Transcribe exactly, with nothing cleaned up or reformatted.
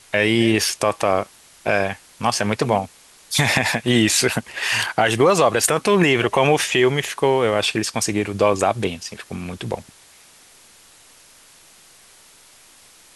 É isso, total. É. Nossa, é muito bom. Isso. As duas obras, tanto o livro como o filme, ficou. Eu acho que eles conseguiram dosar bem, assim, ficou muito bom.